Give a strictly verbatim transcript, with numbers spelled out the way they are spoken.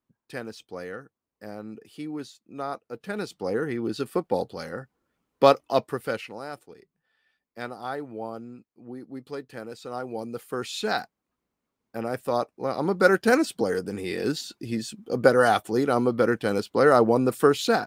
tennis player, and he was not a tennis player. He was a football player, but a professional athlete. And I won, we, we played tennis, and I won the first set. And I thought, well, I'm a better tennis player than he is. He's a better athlete. I'm a better tennis player. I won the first set.